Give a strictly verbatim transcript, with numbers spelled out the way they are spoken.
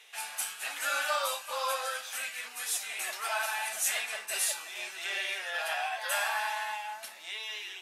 And good old boys drinking whiskey and rye, singing this will be the day that I die.